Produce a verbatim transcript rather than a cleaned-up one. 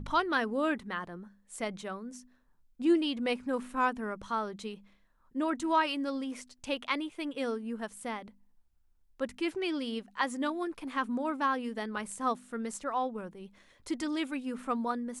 "Upon my word, madam," said Jones, "you need make no farther apology, nor do I in the least take anything ill you have said. But give me leave, as no one can have more value than myself for Mister Allworthy, to deliver you from one mistake.